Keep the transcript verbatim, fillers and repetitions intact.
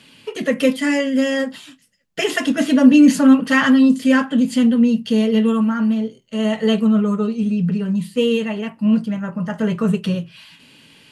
Senti, perché c'è il... Pensa che questi bambini sono- cioè, hanno iniziato dicendomi che le loro mamme eh, leggono loro i libri ogni sera, i racconti, mi hanno raccontato le cose che